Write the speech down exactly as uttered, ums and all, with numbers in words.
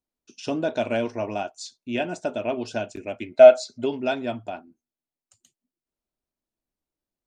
Són de carreus reblats i han estat arrebossats i repintats d'un blanc llampant.